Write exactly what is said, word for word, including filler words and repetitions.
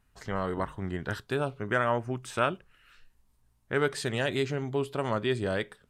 αθλήματα που υπάρχουν κινητά. Χτες ας πούμε πήγα να κάνω φούτσαλ, έπαιξε η ΑΕΚ, είχε πολλούς τραυματίες η ΑΕΚ